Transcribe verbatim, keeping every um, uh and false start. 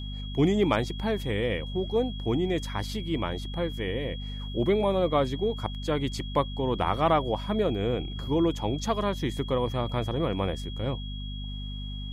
본인이 만 열여덟 세에 혹은 본인의 자식이 만 열여덟 세에 오백만 원을 가지고 갑자기 집 밖으로 나가라고 하면은 그걸로 정착을 할 수 있을 거라고 생각하는 사람이 얼마나 있을까요?